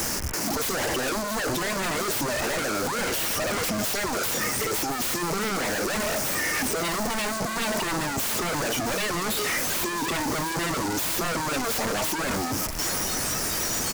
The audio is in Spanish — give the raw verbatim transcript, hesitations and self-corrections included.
O sea, la luna ya no es la palabra de Dios para los museos, es un símbolo de la verdad. Pero una luna comenzó a las morenos sin contenido de misterio de salvación.